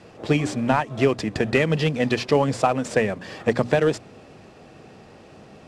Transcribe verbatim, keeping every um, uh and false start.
pleads not guilty to damaging and destroying Silent Sam, a Confederate